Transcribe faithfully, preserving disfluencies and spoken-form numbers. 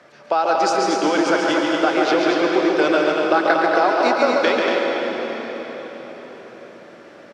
Para distribuidores aqui da região metropolitana da capital e também